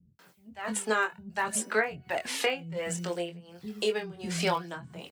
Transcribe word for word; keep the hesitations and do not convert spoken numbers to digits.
That's not, that's great. But faith is believing even when you feel nothing.